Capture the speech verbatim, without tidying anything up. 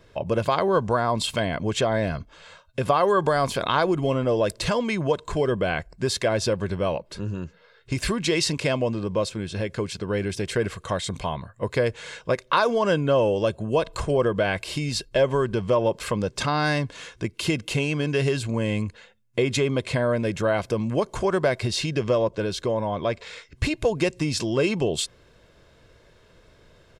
But if I were a Browns fan, which I am, if I were a Browns fan, I would want to know, like, tell me what quarterback this guy's ever developed. Mm-hmm. He threw Jason Campbell under the bus when he was the head coach of the Raiders. They traded for Carson Palmer, okay? Like, I want to know, like, what quarterback he's ever developed from the time the kid came into his wing. A J McCarron, they draft him. What quarterback has he developed that has gone on? Like, people get these labels.